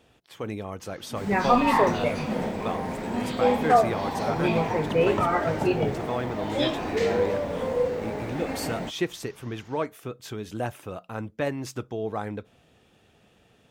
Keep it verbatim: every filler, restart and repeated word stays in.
twenty yards outside the box. How many goals there? Well, it's about thirty yards out. And he plays Twyman on the edge of the area. He, he looks up, shifts it from his right foot to his left foot, and bends the ball round the